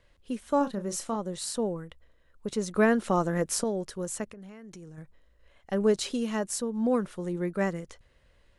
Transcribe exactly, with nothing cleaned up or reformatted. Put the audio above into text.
He thought of his father's sword, which his grandfather had sold to a second-hand dealer, and which he had so mournfully regretted.